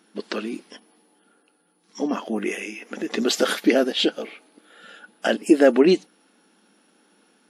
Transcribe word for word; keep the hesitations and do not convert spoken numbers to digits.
بالطريق. مو معقول يا هي، ما أنت مستخف بهذا الشهر. قال إذا بليت